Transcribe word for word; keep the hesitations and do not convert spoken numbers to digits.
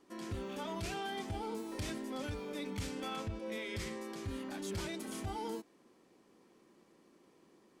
How will I know if you're thinking about me? I tried to fall